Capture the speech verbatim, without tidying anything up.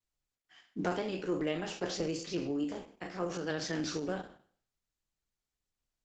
Va tenir problemes per ser distribuïda a causa de la censura?